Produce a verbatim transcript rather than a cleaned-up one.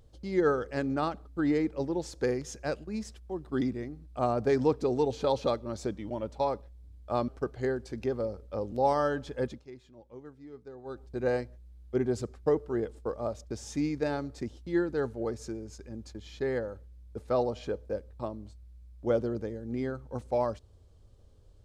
here and not create a little space, at least for greeting. Uh, they looked a little shell-shocked when I said, do you want to talk? Um, prepared to give a, a large educational overview of their work today, but it is appropriate for us to see them, to hear their voices, and to share the fellowship that comes, whether they are near or far.